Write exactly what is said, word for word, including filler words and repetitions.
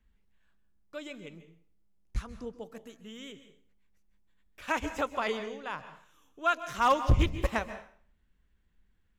ก็ยังเห็นทำตัวปกติดีใครจะไปรู้ล่ะว่าเขาคิดแบบ